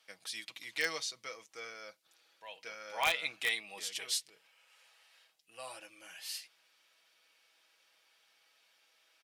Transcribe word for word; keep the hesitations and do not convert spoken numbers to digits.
Because you you gave us a bit of the bro. The, the Brighton game was yeah, just Lord of mercy.